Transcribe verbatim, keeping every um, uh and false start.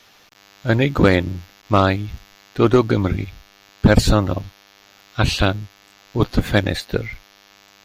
Yn ei gwên, mae "Dod o Gymru" personol allan wrth y ffenestr.